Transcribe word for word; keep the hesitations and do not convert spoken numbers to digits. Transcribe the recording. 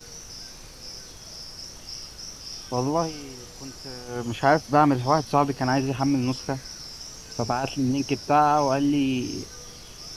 والله كنت مش عارف بعمل، واحد صاحبي كان عايز يحمل نسخة، فبعت لي اللينك بتاعها وقال لي